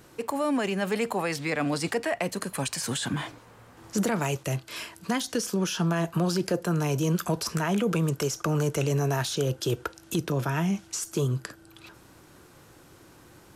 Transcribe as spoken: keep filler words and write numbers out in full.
Великова, Марина Великова избира музиката. Ето какво ще слушаме. Здравейте! Днес ще слушаме музиката на един от най-любимите изпълнители на нашия екип. И това е Стинг.